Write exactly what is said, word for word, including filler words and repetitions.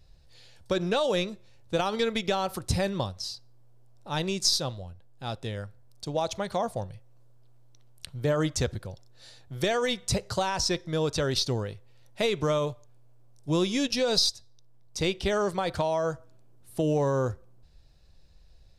But knowing that I'm going to be gone for ten months, I need someone out there to watch my car for me. Very typical. Very t- classic military story. Hey, bro, will you just take care of my car for